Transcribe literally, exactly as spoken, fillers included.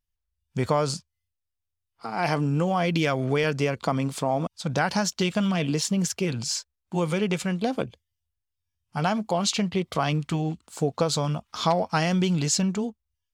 because I have no idea where they are coming from. So that has taken my listening skills to a very different level. And I'm constantly trying to focus on how I am being listened to